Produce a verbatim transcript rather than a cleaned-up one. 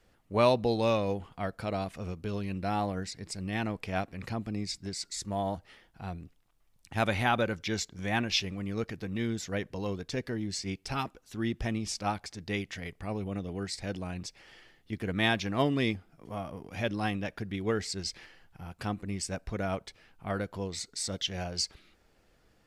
well below our cutoff of a billion dollars. It's a nano cap, and companies this small um, have a habit of just vanishing. When you look at the news right below the ticker, you see top three penny stocks to day trade. Probably one of the worst headlines you could imagine. Only uh, headline that could be worse is uh, companies that put out articles such as